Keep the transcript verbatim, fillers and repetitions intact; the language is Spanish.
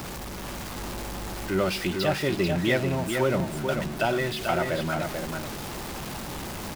Los fichajes de invierno fueron fundamentales para permanecer.